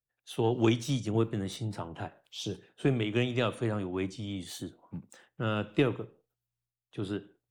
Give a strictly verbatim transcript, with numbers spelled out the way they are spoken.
说危机已经会变成新常态，是，所以每个人一定要非常有危机意识。嗯，那第二个就是